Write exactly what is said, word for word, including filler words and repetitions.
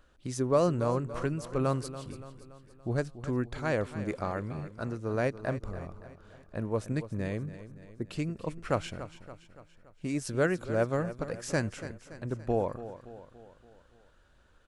He's a well-known Prince Bolkonsky, who had to retire from the army under the late emperor, and was nicknamed the King of Prussia. He is very clever but eccentric and a bore.